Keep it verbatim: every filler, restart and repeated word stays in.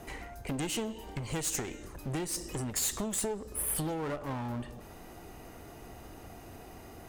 Condition and history. This is an exclusive Florida-owned